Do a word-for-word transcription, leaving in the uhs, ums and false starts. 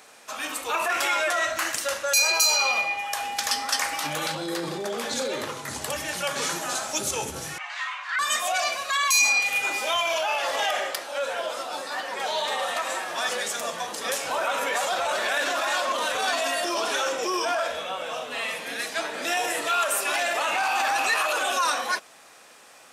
Goed zo.